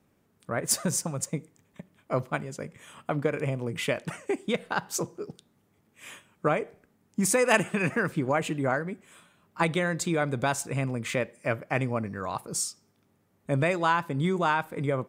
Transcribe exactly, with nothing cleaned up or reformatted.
right? So someone's saying, oh, Vanya's like, I'm good at handling shit. Yeah, absolutely. Right? You say that in an interview, why should you hire me? I guarantee you I'm the best at handling shit of anyone in your office. And they laugh and you laugh and you have a